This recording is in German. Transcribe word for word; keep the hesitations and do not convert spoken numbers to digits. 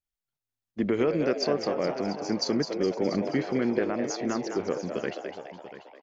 Die Behörden der Zollverwaltung sind zur Mitwirkung an Prüfungen der Landesfinanzbehörden berechtigt.